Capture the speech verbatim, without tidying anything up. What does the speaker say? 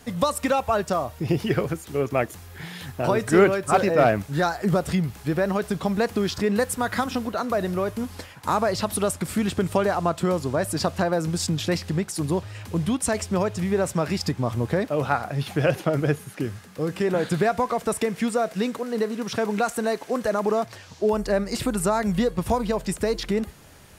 Was geht ab, Alter? Jo, was ist los, Max? Also heute, gut. heute ey, ja, übertrieben. Wir werden heute komplett durchdrehen. Letztes Mal kam schon gut an bei den Leuten, aber ich habe so das Gefühl, ich bin voll der Amateur, so, weißt du? Ich habe teilweise ein bisschen schlecht gemixt und so. Und du zeigst mir heute, wie wir das mal richtig machen, okay? Oha, ich werde mein Bestes geben. Okay, Leute, wer Bock auf das Game Fuser hat, Link unten in der Videobeschreibung, lasst ein Like und ein Abo da. Und ähm, ich würde sagen, wir, bevor wir hier auf die Stage gehen,